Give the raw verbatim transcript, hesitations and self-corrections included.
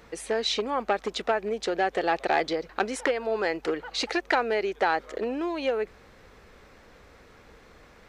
Să și nu am participat niciodată la trageri. Am zis că e momentul și cred că am meritat. Nu e o